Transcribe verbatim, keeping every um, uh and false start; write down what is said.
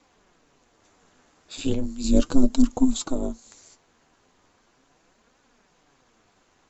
фильм зеркало тарковского